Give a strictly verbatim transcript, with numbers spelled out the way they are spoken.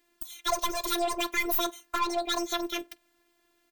I didn't get can you read my promise, or when you regretting having come.